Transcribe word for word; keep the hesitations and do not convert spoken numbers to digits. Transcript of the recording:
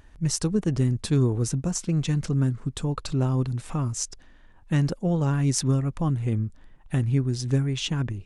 Mister Witherdale, too, was a bustling gentleman who talked loud and fast, and all eyes were upon him, and he was very shabby.